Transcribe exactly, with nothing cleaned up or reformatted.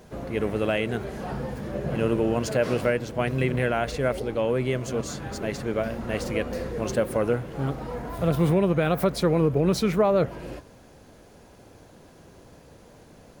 to get over the line, and you know, to go one step. It was very disappointing leaving here last year after the Galway game, so it's, it's nice to be back, nice to get one step further. Yeah. And I suppose one of the benefits, or one of the bonuses rather,